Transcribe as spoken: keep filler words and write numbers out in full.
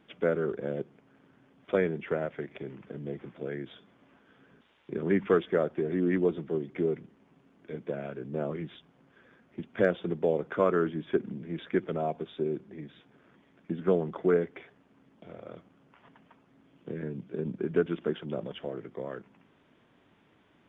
better at playing in traffic and, and making plays. You know, when he first got there, he, he wasn't very good at that, and now he's he's passing the ball to cutters. He's hitting, he's skipping opposite. He's he's going quick, uh, and and it, that just makes him that much harder to guard.